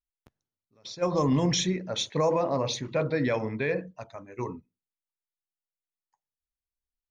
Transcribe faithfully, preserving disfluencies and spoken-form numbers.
La seu del nunci es troba a la ciutat de Yaoundé, a Camerun.